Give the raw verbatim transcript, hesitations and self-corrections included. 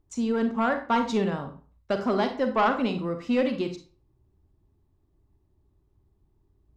To you in part by Juno, the collective bargaining group here to get